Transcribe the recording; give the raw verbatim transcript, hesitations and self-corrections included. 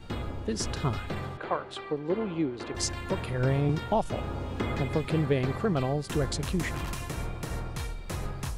This time, carts were little used except for carrying offal and for conveying criminals to execution.